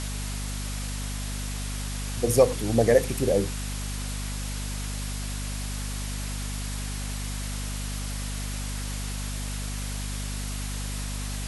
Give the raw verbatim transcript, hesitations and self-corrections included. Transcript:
بالظبط، ومجالات كتير قوي.